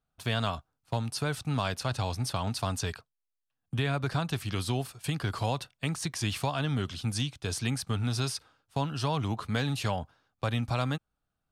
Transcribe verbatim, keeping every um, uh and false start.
Werner vom zwölften Mai zweitausendzweiundzwanzig. Der bekannte Philosoph Finkelkraut ängstigt sich vor einem möglichen Sieg des Linksbündnisses von Jean-Luc Mélenchon bei den Parlaments